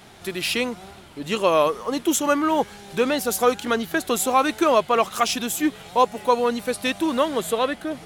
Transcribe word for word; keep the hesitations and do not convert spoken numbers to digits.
C'est des chiens, je veux dire, euh, on est tous au même lot. Demain, ça sera eux qui manifestent, on sera avec eux, on va pas leur cracher dessus. Oh, pourquoi vous manifestez et tout? Non, on sera avec eux.